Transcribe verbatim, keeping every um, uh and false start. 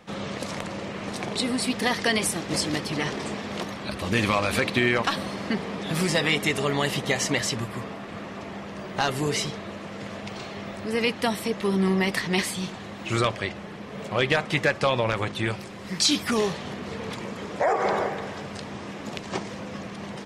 Je vous suis très reconnaissante, monsieur Matula. Attendez de voir ma facture. Ah. Vous avez été drôlement efficace, merci beaucoup. À vous aussi. Vous avez tant fait pour nous, maître, merci. Je vous en prie. Regarde qui t'attend dans la voiture. Chico!